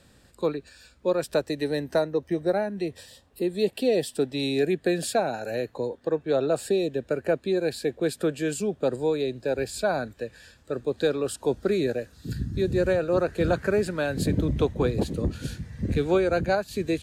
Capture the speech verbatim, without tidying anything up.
ora state diventando più grandi e vi è chiesto di ripensare, ecco, proprio alla fede per capire se questo Gesù per voi è interessante, per poterlo scoprire. Io direi allora che la Cresma è anzitutto questo, che voi ragazzi